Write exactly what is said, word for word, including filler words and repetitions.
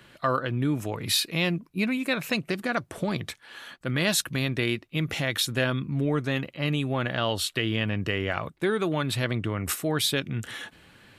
are a new voice. And, you know, you got to think, they've got a point. The mask mandate impacts them more than anyone else day in and day out. They're the ones having to enforce it, and